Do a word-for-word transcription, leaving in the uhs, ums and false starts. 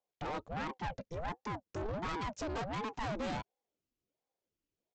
Talk market ಇವತ್ತು ತುಂಬಾನೇ ಚೆನ್ನಾಗಿ ನಡೀತಾ ಇದೆ.